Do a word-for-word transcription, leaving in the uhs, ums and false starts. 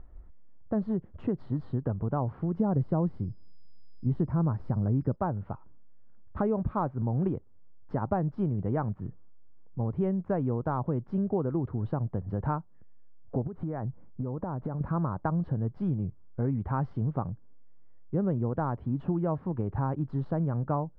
但是却迟迟等不到夫家的消息。于是他玛想了一个办法，他用帕子蒙脸，假扮妓女的样子，某天在犹大会经过的路途上等着他。果不其然，犹大将他玛当成了妓女，而与他行房。原本犹大提出要付给他一只山羊羔，